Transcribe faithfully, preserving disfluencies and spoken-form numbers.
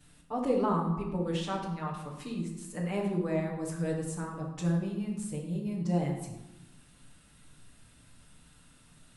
All day long, people were shouting out for feasts, and everywhere was heard the sound of drumming and singing and dancing.